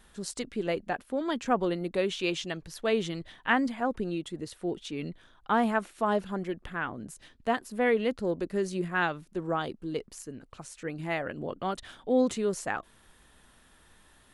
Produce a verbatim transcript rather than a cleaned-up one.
will stipulate that for my trouble in negotiation and persuasion and helping you to this fortune, I have five hundred pounds. That's very little because you have the ripe lips and the clustering hair and whatnot all to yourself.